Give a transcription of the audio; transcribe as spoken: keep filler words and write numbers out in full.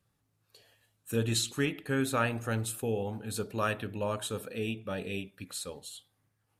The discrete cosine transform is applied to blocks of eight by eight pixels.